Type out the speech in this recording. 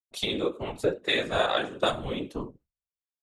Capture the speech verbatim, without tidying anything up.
Kindle com certeza ajuda muito.